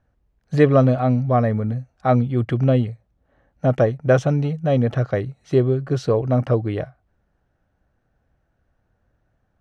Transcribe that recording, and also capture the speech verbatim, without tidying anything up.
जेब्लानो आं बानाय मोनो, आं इउट्युब नायो, नाथाय दासान्दि नायनो थाखाय जेबो गोसोआव नांथाव गैया।